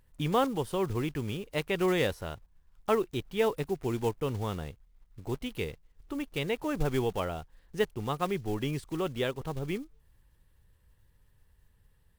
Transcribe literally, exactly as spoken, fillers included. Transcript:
ইমান বছৰ ধৰি তুমি একেদৰেই আছা আৰু এতিয়াও একো পৰিৱৰ্তন হোৱা নাই, গতিকে তুমি কেনেকৈ ভাবিব পাৰা যে তোমাক আমি বৰ্ডিং স্কুলত দিয়াৰ কথা ভাবিম?